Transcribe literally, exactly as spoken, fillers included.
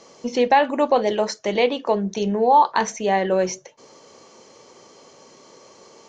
El principal grupo de los Teleri continuó hacia el oeste.